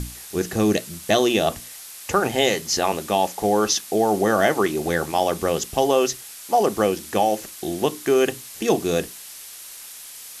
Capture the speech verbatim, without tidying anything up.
with code BELLYUP. Turn heads on the golf course or wherever you wear Mahler Bros polos. Mahler Bros Golf. Look good, feel good,